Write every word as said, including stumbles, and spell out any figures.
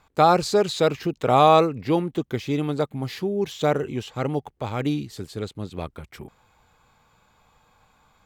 تارسر سَر چھُ ترال، جۆم تہٕ کٔشیٖر مَنٛز اَكھ مَشہوٗر سَر یُس ہرمُکھ پہٲڑی سِلسِلس مَنٛز واقع چھُ۔